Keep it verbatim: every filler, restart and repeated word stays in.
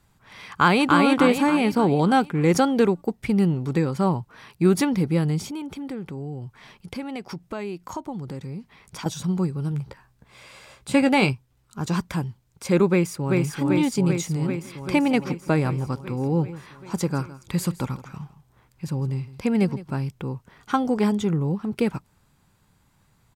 아이돌들 아이, 사이에서 아이, 워낙 아이, 레전드로 꼽히는 무대여서 요즘 데뷔하는 신인 팀들도 이 태민의 굿바이 커버 무대를 자주 선보이곤 합니다. 최근에 아주 핫한 제로베이스원의 한유진이 추는 태민의 굿바이 안무가 또 화제가 됐었더라고요. 그래서 오늘 태민의 굿바이 또 한 곡의 한 줄로 함께 박